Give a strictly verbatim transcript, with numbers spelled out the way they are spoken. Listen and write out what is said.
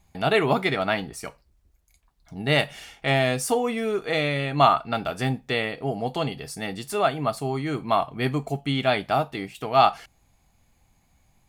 なれるわけではないんですよ。で、えー、そういう、えー、まあ、なんだ、前提をもとにですね、実は今そういう、まあ、ウェブコピーライターっていう人が、